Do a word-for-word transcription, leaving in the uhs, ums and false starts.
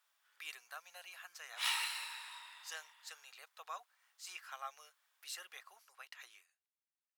बिरोंदामिनारि हान्जाया बुंदोंमोन जों जोंनि लेपटपआव जि खालामो बिसोर बेखौ नुबाय थायो।